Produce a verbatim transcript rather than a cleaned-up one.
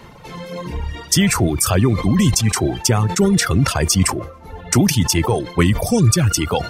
基础采用独立基础加装承台基础，主体结构为框架结构。